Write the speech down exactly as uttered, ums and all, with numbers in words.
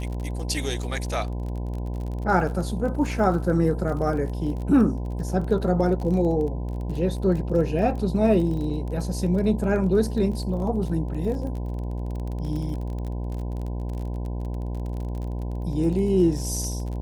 E, e contigo aí, como é que tá? Cara, tá super puxado também o trabalho aqui. Você sabe que eu trabalho como gestor de projetos, né? E essa semana entraram dois clientes novos na empresa e, e eles